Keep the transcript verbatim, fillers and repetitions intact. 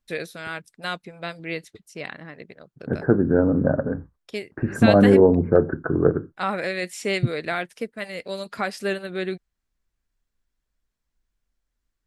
süre sonra artık ne yapayım ben Brad Pitt'i yani hani bir E noktada. tabii canım yani. Ki zaten Pişmaniye hep olmuş artık kızları. abi evet şey böyle artık hep hani onun kaşlarını böyle